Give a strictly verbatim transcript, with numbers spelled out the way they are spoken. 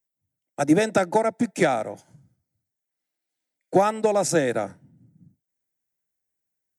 Ma diventa ancora più chiaro quando la sera